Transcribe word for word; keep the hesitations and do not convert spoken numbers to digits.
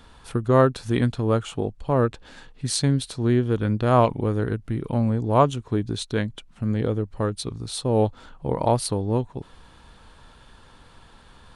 With regard to the intellectual part, he seems to leave it in doubt whether it be only logically distinct from the other parts of the soul, or also local.